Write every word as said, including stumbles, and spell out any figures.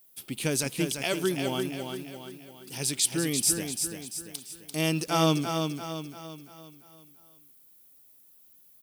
because I because think I everyone, think everyone has experienced, has experienced that. that. And um, um, um, um,